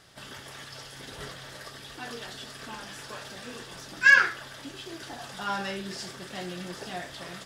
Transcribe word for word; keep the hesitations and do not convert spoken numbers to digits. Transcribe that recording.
Maybe that's just trying to sweat the heat or something. Ah! Can you shoot that? Uh, maybe he's just defending his territory.